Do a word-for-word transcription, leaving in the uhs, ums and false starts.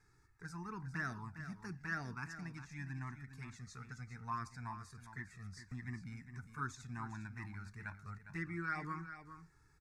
There's a little bell. If you hit the bell, that's going to get you the notification so it doesn't get lost in all the subscriptions. You're going to be the first to know when the videos get uploaded. Debut album.